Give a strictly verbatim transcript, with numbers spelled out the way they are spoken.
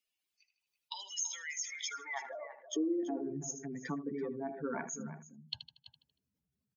All the stories feature Mando, Julia Evans, and the company of Event Horizon.